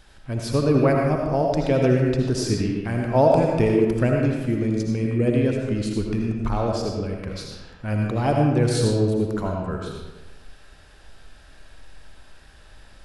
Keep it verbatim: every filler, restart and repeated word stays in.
And so they went up all together into the city, and all that day with friendly feelings made ready a feast within the palace of Lycus, and gladdened their souls with converse.